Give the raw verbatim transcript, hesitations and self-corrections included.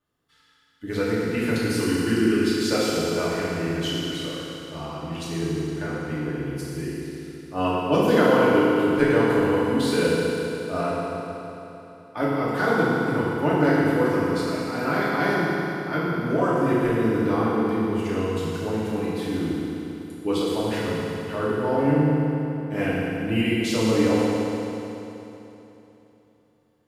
Because I think the defense can still be really, really successful without him being a superstar. Uh, you just need him to kind of be where he needs to be. Um, one thing I wanted to, to pick up from what you said, uh, I've, I've kind of been, you know, going back and forth on this, and I, I, I, I'm more of the opinion that Donovan Peoples-Jones in twenty twenty-two was a function of target volume and needing somebody else